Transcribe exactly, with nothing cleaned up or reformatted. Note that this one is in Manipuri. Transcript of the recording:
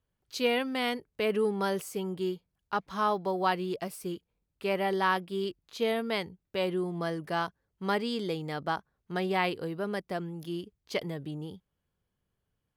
ꯆꯦꯔꯃꯦꯟ ꯄꯦꯔꯨꯃꯜ ꯁꯤꯡꯒꯤ ꯑꯐꯥꯎꯕ ꯋꯥꯔꯤ ꯑꯁꯤ ꯀꯦꯔꯥꯂꯥꯒꯤ ꯆꯦꯔꯃꯦꯟ ꯄꯦꯔꯨꯃꯜꯒ ꯃꯔꯤ ꯂꯩꯅꯕ ꯃꯌꯥꯏ ꯑꯣꯏꯕ ꯃꯇꯝꯒꯤ ꯆꯠꯅꯕꯤꯅꯤ꯫